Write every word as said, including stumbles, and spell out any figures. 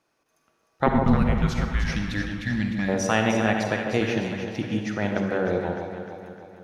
Probability distributions are determined by assigning an expectation to each random variable.